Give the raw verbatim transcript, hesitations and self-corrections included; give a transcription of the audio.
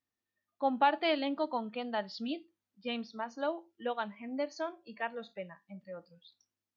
Comparte elenco con Kendall Smith, James Maslow, Logan Henderson y Carlos Pena, entre otros.